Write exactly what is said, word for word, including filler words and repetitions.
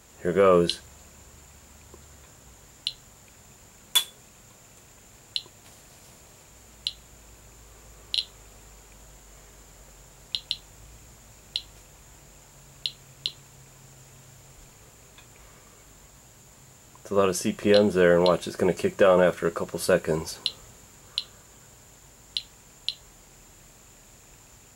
Here goes. It's a lot of C P Ms there, and watch, it's going to kick down after a couple seconds.